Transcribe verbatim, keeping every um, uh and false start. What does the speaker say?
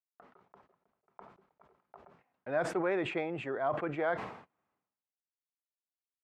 And that's the way to change your output jack